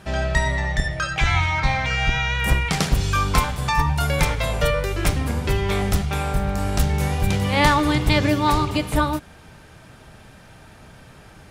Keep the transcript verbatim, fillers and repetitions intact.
And when everyone gets home